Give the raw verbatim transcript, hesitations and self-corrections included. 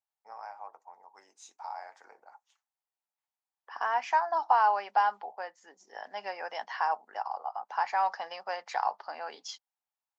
运动爱好的朋友会一起爬呀之类的。爬山的话我一般不会自己，那个有点太无聊了。爬山我肯定会找朋友一起。